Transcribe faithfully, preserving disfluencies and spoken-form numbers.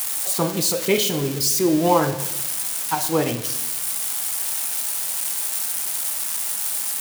some is occasionally still worn at weddings.